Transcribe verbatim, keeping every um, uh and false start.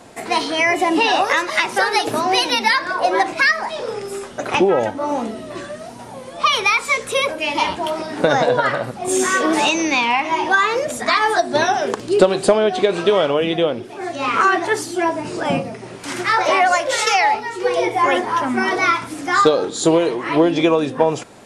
The hairs and bones. Um, I so they spit it up in the palate. Cool. I found a bone. Hey, that's a toothpick. What? In there. Once that's a bone. Tell me, tell me what you guys are doing. What are you doing? Yeah. Oh, just like they're like sharing. Like, um, so, so where, where did you get all these bones from?